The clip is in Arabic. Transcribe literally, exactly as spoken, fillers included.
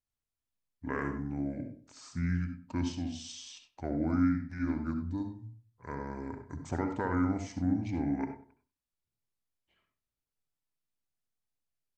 لأنه في قصص قوية جدا. آه، اتفرجت على جيم اوف ثرونز ولا لأ؟